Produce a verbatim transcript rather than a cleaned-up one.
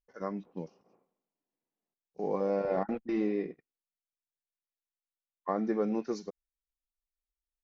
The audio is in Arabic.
كان عنده اتناشر. وعندي عندي بنوتة صغيرة.